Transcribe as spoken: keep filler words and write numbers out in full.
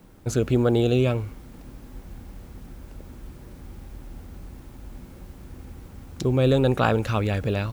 หนังสือพิมพ์วันนี้หรือยังรู้ไหมเรื่องนั้นกลายเป็นข่าวใหญ่ไปแล้ว